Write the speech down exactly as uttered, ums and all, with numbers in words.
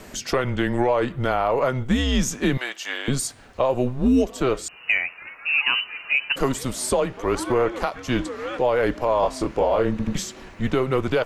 It's trending right now, and these images of a water coast of Cyprus were captured by a passerby. You don't know the